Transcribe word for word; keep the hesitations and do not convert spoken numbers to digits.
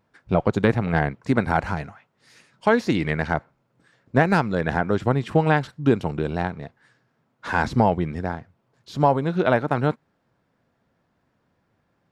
เราก็จะได้ทำงานที่มันท้าทายหน่อยข้อที่สี่เนี่ยนะครับแนะนำเลยนะฮะโดยเฉพาะในช่วงแรกเดือนสองเดือนแรกเนี่ยหา small win ให้ได้ small win ก็คืออะไรก็ตามที่